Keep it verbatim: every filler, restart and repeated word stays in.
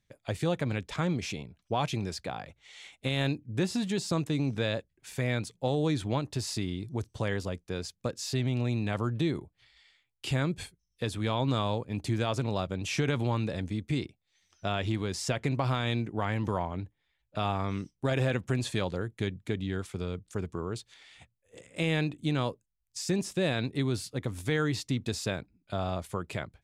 I feel like I'm in a time machine watching this guy. And this is just something that fans always want to see with players like this, but seemingly never do. Kemp, as we all know, in two thousand eleven, should have won the M V P. Uh, he was second behind Ryan Braun, um, right ahead of Prince Fielder. Good, good year for the for the Brewers. And, you know, since then, it was like a very steep descent uh, for Kemp.